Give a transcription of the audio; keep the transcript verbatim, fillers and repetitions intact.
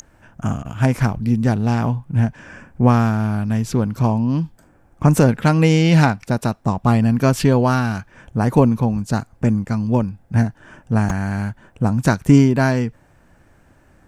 ให้ข่าวยืนยันแล้วนะฮะว่าในส่วนของคอนเสิร์ตครั้งนี้หากจะจัดต่อไปนั้นก็เชื่อว่าหลายคนคงจะเป็นกังวลนะฮะและหลังจากที่ได้